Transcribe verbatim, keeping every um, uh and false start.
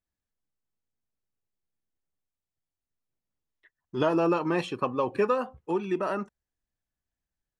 لا لا لا، ماشي. طب لو كده قول لي بقى انت